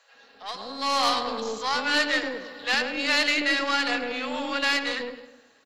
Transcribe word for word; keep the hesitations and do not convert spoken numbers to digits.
الله الصمد لم يلد ولم يولد